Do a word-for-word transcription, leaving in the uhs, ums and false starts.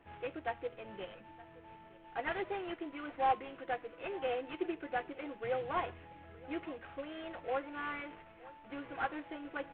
stay productive in-game. Another thing you can do is while being productive in-game, you can be productive in real life. You can clean, organize, do some other things like